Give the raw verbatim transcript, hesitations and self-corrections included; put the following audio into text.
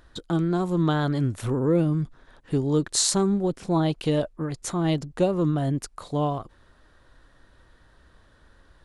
Another man in the room, who looked somewhat like a retired government clerk.